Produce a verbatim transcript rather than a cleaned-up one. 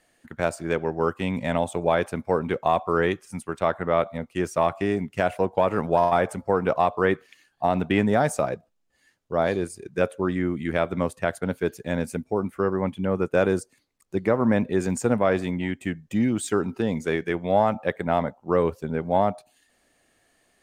capacity that we're working, and also why it's important to operate, since we're talking about, you know, Kiyosaki and cash flow quadrant, why it's important to operate on the B and the I side, right? Is that's where you you have the most tax benefits. And it's important for everyone to know that that is, the government is incentivizing you to do certain things. They they want economic growth, and they want